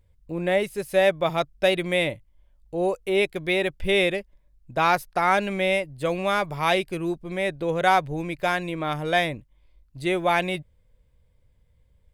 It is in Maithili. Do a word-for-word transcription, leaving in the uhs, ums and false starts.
उन्नैस सए बहत्तरिमे, ओ एक बेर फेर 'दास्तान'मे जौआँ भाइक रूपमे दोहरा भूमिका निमाहलनि, जे वाणिज्यिक विफलता रहनि।